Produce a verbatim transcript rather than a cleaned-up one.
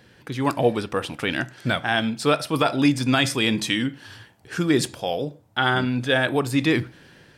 because you weren't always a personal trainer. No. Um, so I suppose that leads nicely into who is Paul and uh, what does he do?